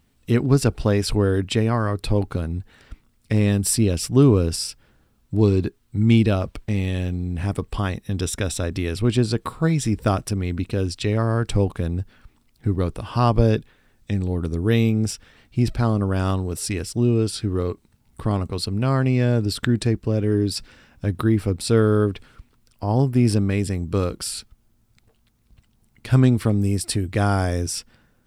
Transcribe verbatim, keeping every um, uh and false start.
It was a place where J R R Tolkien and C S Lewis would meet up and have a pint and discuss ideas, which is a crazy thought to me because J R R Tolkien, who wrote The Hobbit and Lord of the Rings, he's palling around with C S Lewis, who wrote Chronicles of Narnia, The Screwtape Letters, A Grief Observed, all of these amazing books coming from these two guys